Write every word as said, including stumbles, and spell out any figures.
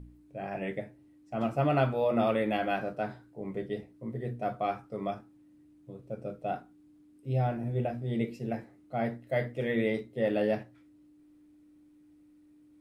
tähän. Eli samana vuonna oli nämä tota, kumpikin, kumpikin tapahtuma. Mutta tota, ihan hyvillä fiiliksillä kaikki, kaikki oli liikkeellä. Ja